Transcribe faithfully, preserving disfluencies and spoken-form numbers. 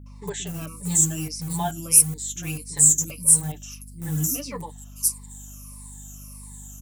pushing them in these mud-laden streets and making life really miserable.